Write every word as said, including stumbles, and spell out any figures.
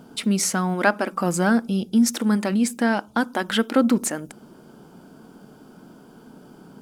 Gośćmi są raper Koza i instrumentalista, a także producent.